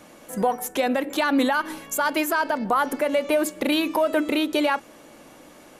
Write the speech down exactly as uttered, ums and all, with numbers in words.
इस बॉक्स के अंदर क्या मिला, साथ ही साथ अब बात कर लेते हैं उस ट्री को। तो ट्री के लिए आप